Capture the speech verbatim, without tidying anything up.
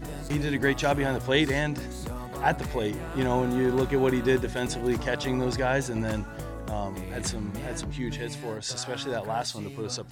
He did a great job behind the plate and at the plate. You know, when you look at what he did defensively, catching those guys, and then um, had some had some huge hits for us, especially that last one to put us up